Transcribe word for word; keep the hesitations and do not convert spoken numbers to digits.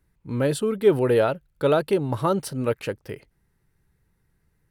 मैसूर के वोडेयार कला के महान संरक्षक थे।